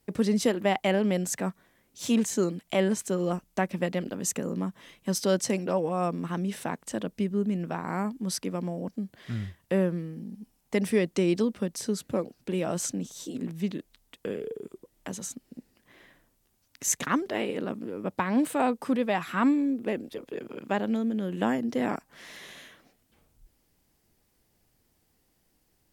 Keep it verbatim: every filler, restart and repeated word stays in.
potentielt være alle mennesker, hele tiden, alle steder, der kan være dem, der vil skade mig. Jeg har stået og tænkt over, om ham i Fakta, der bippede mine varer, måske var Morten. Mm. Øhm, den fyr, jeg datede på et tidspunkt, blev også sådan helt vildt øh, altså sådan skræmt af, eller var bange for, kunne det være ham? Hvem, var der noget med noget løgn der?